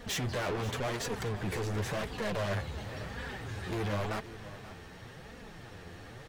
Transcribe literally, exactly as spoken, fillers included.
shoot that one twice, I think, because of the fact that, uh, you know, not